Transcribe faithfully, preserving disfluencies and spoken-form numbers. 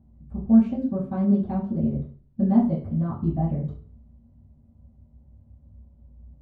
Proportions were finely calculated. The method could not be bettered.